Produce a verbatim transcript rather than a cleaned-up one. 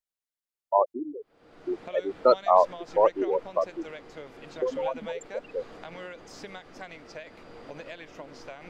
Hello, my name is Martin Ricker, I'm Content Director of International Leather Maker, and we're at CIMAC Tanning Tech on the Elytron stand.